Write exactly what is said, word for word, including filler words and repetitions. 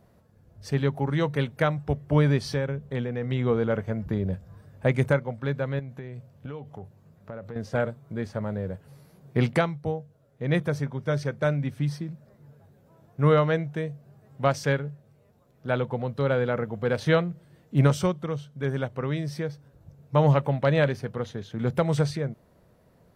se le ocurrió que el campo puede ser el enemigo de la Argentina. Hay que estar completamente loco para pensar de esa manera. El campo, en esta circunstancia tan difícil, nuevamente va a ser la locomotora de la recuperación y nosotros, desde las provincias, vamos a acompañar ese proceso y lo estamos haciendo.